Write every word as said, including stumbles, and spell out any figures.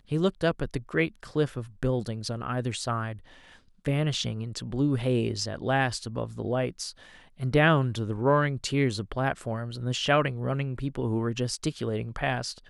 He looked up at the great cliff of buildings on either side, vanishing into blue haze at last above the lights, and down to the roaring tiers of platforms and the shouting running people who were gesticulating past.